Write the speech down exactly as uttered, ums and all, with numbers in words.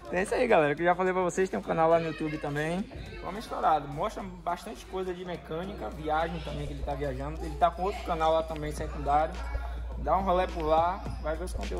Então é isso aí, galera, que eu já falei pra vocês, tem um canal lá no YouTube também. Vamos estourado, mostra bastante coisa de mecânica, viagem também que ele tá viajando. Ele tá com outro canal lá também, secundário. Dá um rolê por lá, vai ver os conteúdos.